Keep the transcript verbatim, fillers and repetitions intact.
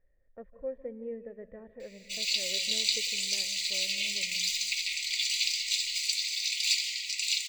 Of course I knew that the daughter of an Eta was no fitting match for a nobleman.